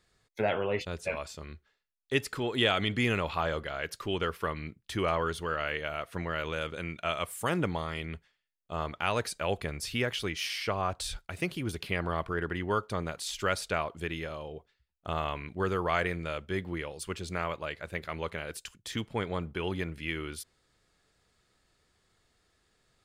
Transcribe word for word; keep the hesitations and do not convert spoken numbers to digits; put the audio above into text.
for that relationship. That's awesome. It's cool. Yeah. I mean, being an Ohio guy, it's cool. They're from two hours where I, uh, from where I live. And uh, a friend of mine, um, Alex Elkins, he actually shot, I think he was a camera operator, but he worked on that Stressed Out video um, where they're riding the big wheels, which is now at like, I think I'm looking at, it's two point one billion views.